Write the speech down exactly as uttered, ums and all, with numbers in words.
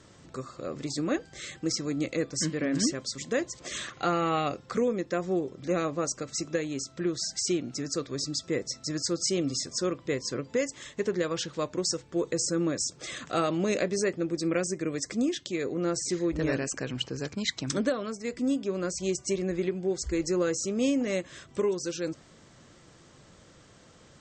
в резюме. Мы сегодня это собираемся mm-hmm. обсуждать. А, кроме того, для вас, как всегда, есть плюс семь девятьсот восемьдесят пять девятьсот семьдесят сорок пять сорок пять. Это для ваших вопросов по СМС. А, мы обязательно будем разыгрывать книжки. У нас сегодня... Давай расскажем, что за книжки. Да, у нас две книги. У нас есть Ирина Велимбовская «Дела семейные», проза женская.